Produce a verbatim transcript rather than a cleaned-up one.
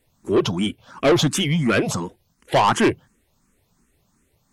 国主义，而是基于原则、法治、